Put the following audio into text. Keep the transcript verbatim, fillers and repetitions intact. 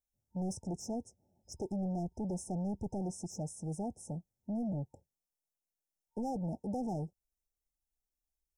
Но исключать, что именно оттуда со мной пытались сейчас связаться, не мог. «Ладно, давай».